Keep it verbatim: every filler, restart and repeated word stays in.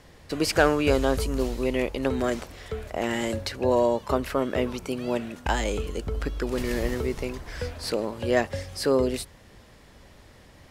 So basically I'm be announcing the winner in a month, and we'll confirm everything when I like pick the winner and everything. So yeah, so just